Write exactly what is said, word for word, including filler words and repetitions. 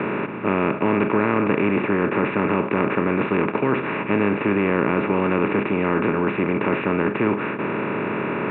Uh, on the ground, the eighty-three yard touchdown helped out tremendously, of course, and then through the air as well, another fifteen yards and a receiving touchdown there too.